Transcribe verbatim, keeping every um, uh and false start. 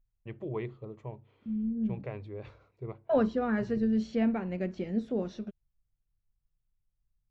你不违和的这种这种嗯，感觉，对吧？那我希望还是就是先把那个检索是不是